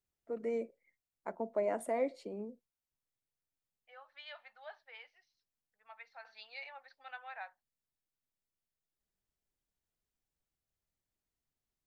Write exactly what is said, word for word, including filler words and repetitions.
poder acompanhar certinho. Eu vi, eu vi duas vezes. Vi uma vez sozinha e uma vez com meu namorado.